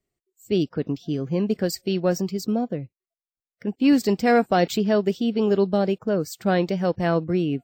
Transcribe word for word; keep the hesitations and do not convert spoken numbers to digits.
Fee couldn't heal him because Fee wasn't his mother. Confused and terrified, she held the heaving little body close, trying to help Hal breathe.